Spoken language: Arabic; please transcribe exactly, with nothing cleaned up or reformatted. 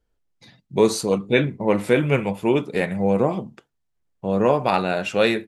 بص، هو الفيلم هو الفيلم المفروض يعني هو رعب. هو رعب على شوية